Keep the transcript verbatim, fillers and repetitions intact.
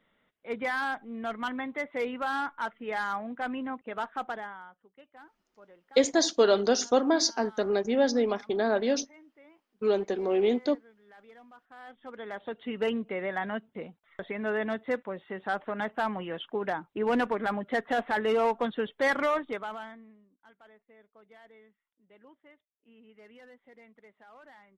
ella normalmente se iba hacia un camino que baja para Azuqueca. Por el campo. Estas fueron dos formas alternativas de imaginar a Dios durante el movimiento. La vieron bajar sobre las ocho y veinte de la noche. Siendo de noche, pues esa zona estaba muy oscura. Y bueno, pues la muchacha salió con sus perros, llevaban al parecer collares de luces y debió de ser entre esa hora,